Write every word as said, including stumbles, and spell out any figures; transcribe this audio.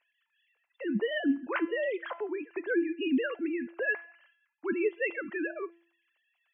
And then, one day, a couple weeks ago, you emailed me and said, what do you think of Godot?